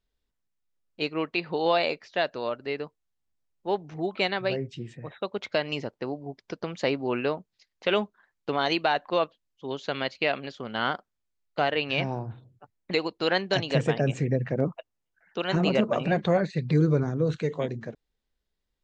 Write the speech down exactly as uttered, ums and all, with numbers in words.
एक रोटी हो और एक्स्ट्रा तो और दे दो। वो भूख है ना भाई, वही चीज है। उसका कुछ कर नहीं सकते, वो भूख तो तुम सही बोल रहे हो। चलो, तुम्हारी बात को अब सोच समझ के हमने सुना, करेंगे। हाँ, देखो तुरंत तो नहीं अच्छे कर से पाएंगे, कंसीडर करो। तुरंत हाँ नहीं कर मतलब अपना पाएंगे। थोड़ा शेड्यूल बना लो, उसके हम्म, अकॉर्डिंग करो।